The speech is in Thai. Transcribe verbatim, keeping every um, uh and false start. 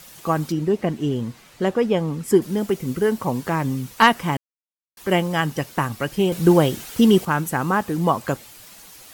กรจีนด้วยกันเองแล้วก็ยังสืบเนื่องไปถึงเรื่องของการอ้าแขนแรงงานจากต่างประเทศด้วยที่มีความสามารถหรือเหมาะกับ